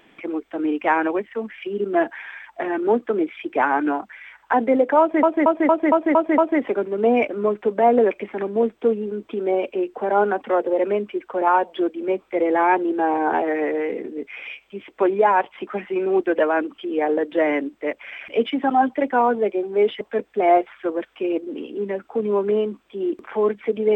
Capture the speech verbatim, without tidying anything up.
è molto americano, questo è un film eh, molto messicano. Ha delle cose, cose, cose, cose, cose, cose, cose secondo me molto belle perché sono molto intime e Cuarón ha trovato veramente il coraggio di mettere l'anima, eh, di spogliarsi quasi nudo davanti alla gente. E ci sono altre cose che invece è perplesso perché in alcuni momenti forse diventa